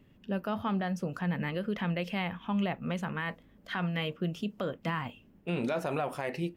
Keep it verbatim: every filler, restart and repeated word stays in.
แล้วก็ความดันสูงขนาดนั้นก็คือทำได้แค่ห้องแลบไม่สามารถทำในพื้นที่เปิดได้อืมแล้วสำหรับใครที่